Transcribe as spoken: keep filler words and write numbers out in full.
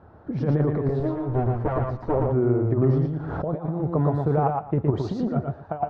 jamais l'occasion de faire un petit tour de biologie. Regardons comment cela est possible. Alors,